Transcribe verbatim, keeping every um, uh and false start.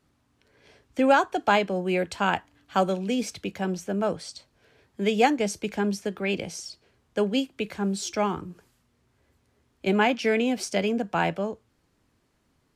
Throughout the Bible, we are taught how the least becomes the most, and the youngest becomes the greatest, the weak becomes strong. In my journey of studying the Bible,